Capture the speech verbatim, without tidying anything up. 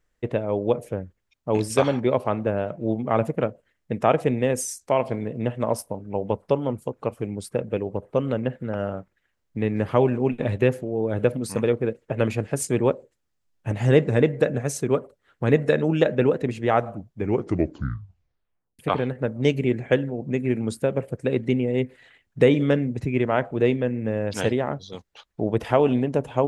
او واقفه، او الزمن صح. بيقف عندها. وعلى فكره، انت عارف الناس تعرف ان ان احنا اصلا لو بطلنا نفكر في المستقبل، وبطلنا ان احنا ن- نحاول نقول اهداف واهداف مم. مستقبليه وكده، احنا مش هنحس بالوقت. هن- هنبدا هنبدا نحس بالوقت، وهنبدا نقول لا، ده الوقت مش بيعدي، ده الوقت بطيء. الفكره ان صح. احنا بنجري الحلم وبنجري المستقبل، فتلاقي الدنيا ايه، دايما بتجري معاك، ودايما آه، ايوه سريعه. بالظبط. وبتحاول ان انت تحول